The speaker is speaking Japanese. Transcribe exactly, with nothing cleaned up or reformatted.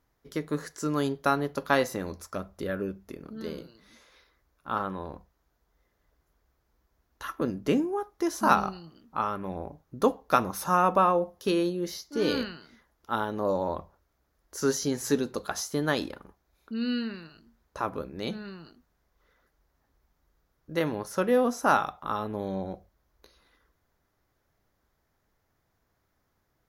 結局普通のインターネット回線を使ってやるっていうので、うん、あの多分電話ってさ、うん、あのどっかのサーバーを経由して、うん、あの通信するとかしてないやん、うん、多分ね、うん、でもそれをさ、あの